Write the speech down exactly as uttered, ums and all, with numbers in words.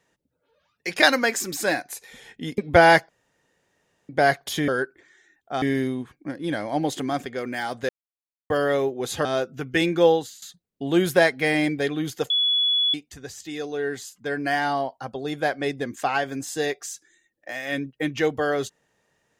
it kind of makes some sense. You think back, back to, uh, to, you know, almost a month ago now that Burrow was hurt. Uh, the Bengals lose that game. They lose the to the Steelers. They're now, I believe that made them five and six, and and Joe Burrow's